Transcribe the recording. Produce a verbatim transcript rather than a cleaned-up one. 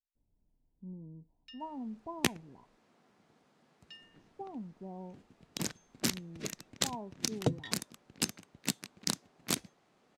你忘带了。上周你告诉老师